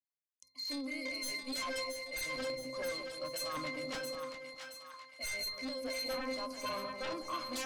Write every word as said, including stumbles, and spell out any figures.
Şimdi e, diğer e, konumuzla devam edelim. E, Plaza İran platformundan Ahmet